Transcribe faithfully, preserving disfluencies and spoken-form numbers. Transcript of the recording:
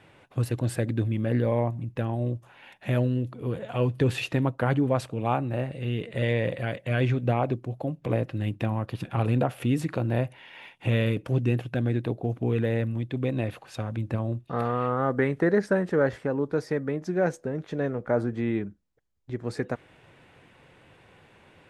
você consegue dormir melhor. Então, é um, é o teu sistema cardiovascular, né, é, é, é ajudado por completo, né? Então, a questão- além da física, né, é, por dentro também do teu corpo, ele é muito benéfico, sabe? Então, Ah, bem interessante. Eu acho que a luta assim é bem desgastante, né? No caso de, de você estar